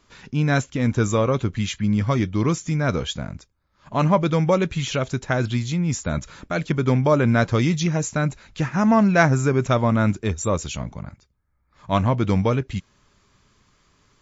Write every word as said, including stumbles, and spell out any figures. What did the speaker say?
این است که انتظارات و پیشبینی‌های درستی نداشتند. آنها به دنبال پیشرفت تدریجی نیستند، بلکه به دنبال نتایجی هستند که همان لحظه بتوانند احساسشان کنند. آنها به دنبال پی...